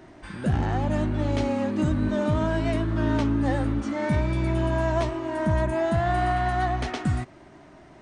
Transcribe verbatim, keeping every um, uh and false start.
말 안 해도 너의 맘 난 다 알아.